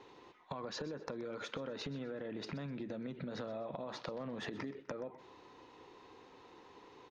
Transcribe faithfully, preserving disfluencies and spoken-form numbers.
Aga selletagi oleks tore siniverelist mängida mitmesaja aasta vanuseid lippe vap-